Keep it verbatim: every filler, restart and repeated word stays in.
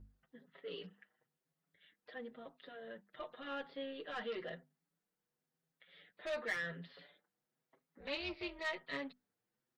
Let's see. Tiny Pop, uh, Pop Party. Oh, here we go. Programs. Amazing Night and